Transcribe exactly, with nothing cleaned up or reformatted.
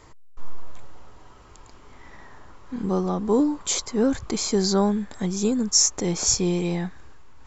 балабол четвертый сезон одиннадцатая серия